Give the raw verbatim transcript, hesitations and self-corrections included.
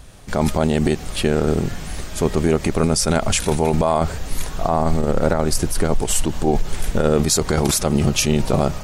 Kampaně, byť jsou to výroky pronesené až po volbách a realistického postupu vysokého ústavního činitele.